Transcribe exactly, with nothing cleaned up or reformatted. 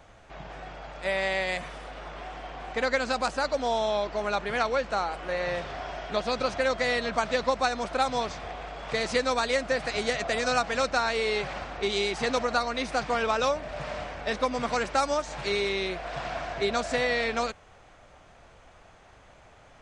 Eh, creo que nos ha pasado como, como en la primera vuelta. Eh, nosotros creo que en el partido de Copa demostramos que siendo valientes y teniendo la pelota y, y siendo protagonistas con el balón es como mejor estamos y, y no sé... No...